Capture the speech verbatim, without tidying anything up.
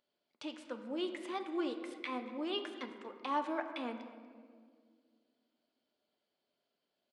It takes the weeks and weeks and weeks and forever and